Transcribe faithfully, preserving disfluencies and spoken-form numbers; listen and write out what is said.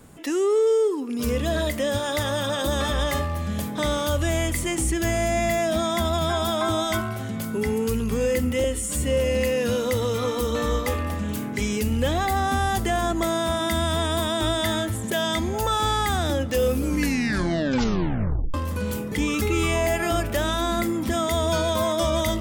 Tú, mirada, a veces veo un buen deseo y nada más, amado mío, que quiero tanto